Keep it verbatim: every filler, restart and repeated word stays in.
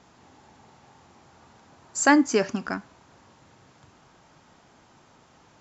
сантехника